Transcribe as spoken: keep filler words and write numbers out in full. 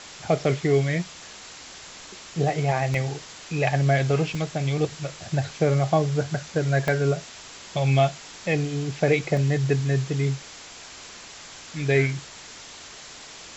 حصل فيهم ايه؟ لا يعني يعني ما يقدروش مثلا يقولوا احنا إحنا خسرنا حظ، احنا خسرنا كذا، لا. هما الفريق كان ند بند ليه. ده